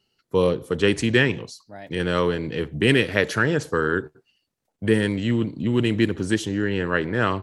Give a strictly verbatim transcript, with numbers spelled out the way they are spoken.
for, for J T Daniels, right? You know, and if Bennett had transferred, then you, you wouldn't even be in the position you're in right now.